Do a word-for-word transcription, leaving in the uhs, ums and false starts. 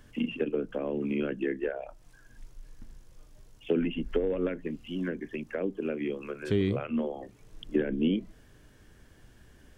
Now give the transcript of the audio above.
Justicia de los Estados Unidos ayer ya solicitó a la Argentina que se incaute el avión en el sí. plano iraní.